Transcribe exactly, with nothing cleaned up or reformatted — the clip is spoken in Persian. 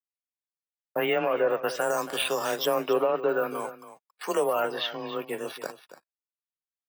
و یه مادر و پسرم به شوهر جان دلار دادن و پول با ارزشمون رو گرفتن.